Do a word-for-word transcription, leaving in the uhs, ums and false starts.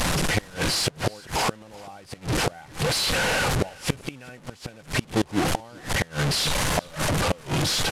parents support criminalizing the practice, while fifty-nine percent of people who aren't parents are opposed.